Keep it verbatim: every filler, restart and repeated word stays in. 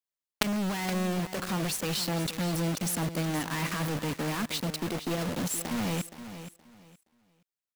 And when the conversation turns into something that I have a big reaction to, to be able to say,